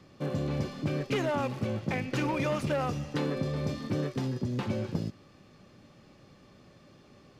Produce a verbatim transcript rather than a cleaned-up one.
Get up and do your stuff.